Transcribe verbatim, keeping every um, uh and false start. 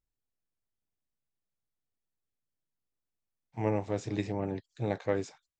Bueno, facilísimo en, el- en la cabeza.